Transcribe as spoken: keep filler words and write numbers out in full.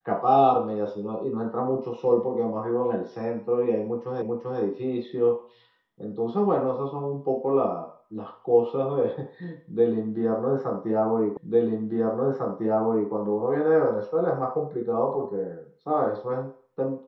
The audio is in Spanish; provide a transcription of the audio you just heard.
escaparme y así no, y no entra mucho sol porque además vivo en el centro y hay muchos, muchos edificios. Entonces, bueno, esas son un poco la- las cosas de- del invierno en Santiago y del invierno en Santiago. Y cuando uno viene de Venezuela es más complicado porque, ¿sabes? Eso es tem-